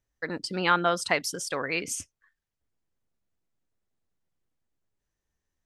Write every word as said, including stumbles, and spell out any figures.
important to me on those types of stories.